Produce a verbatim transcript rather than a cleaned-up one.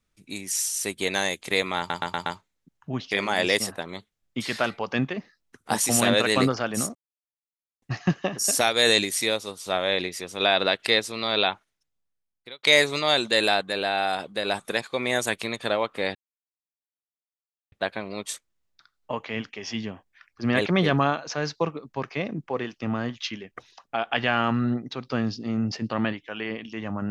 y se llena de crema, Uy, qué crema de leche delicia. también. ¿Y qué tal, potente? ¿O Así cómo sabe entra deli- cuando sale, no? sabe delicioso, sabe delicioso. La verdad que es uno de las, creo que es uno del- de la, de la, de las tres comidas aquí en Nicaragua que destacan mucho. Ok, el quesillo. Pues mira El que me que, llama, ¿sabes por, por qué? Por el tema del chile. A- allá, mm, sobre todo en, en Centroamérica, le, le llaman